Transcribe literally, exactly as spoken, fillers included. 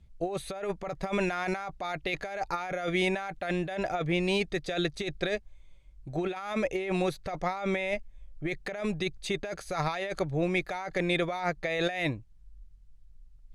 ओ सर्वप्रथम नाना पाटेकर आ रवीना टंडन अभिनीत चलचित्र गुलाम-ए-मुस्तफामे विक्रम दीक्षितक सहायक भूमिकाक निर्वाह कयलनि।